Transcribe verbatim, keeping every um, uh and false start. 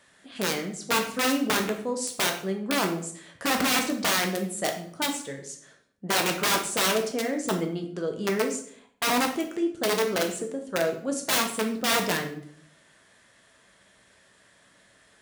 Hands were three wonderful sparkling rings composed of diamonds set in clusters. There were great solitaires in the neat little ears, and the thickly plaited lace at the throat was fastened by a diamond.